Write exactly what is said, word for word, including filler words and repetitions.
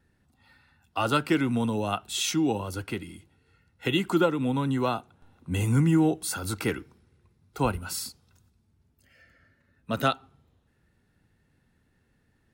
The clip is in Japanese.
あざける者は主をあざけり、へりくだる者には恵みを授けるとあります。また、